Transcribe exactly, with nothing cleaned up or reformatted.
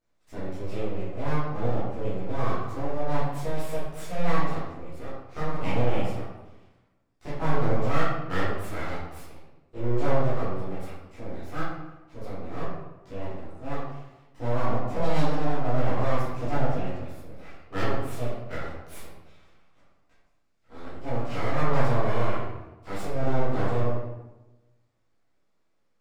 기준이고요. 우리는요, 천구백칠십칠 년 작품이죠. 한국 애니메이션. 태권도자 만차아츠. 임종규 감독의 작품에서 조정연 기획이었고요. 저희가 오프닝에 틀어보는 영화에서 규정을 기획했습니다. 만차아츠. 이게 뭐 다양한 거잖아요. 다시 보는 나도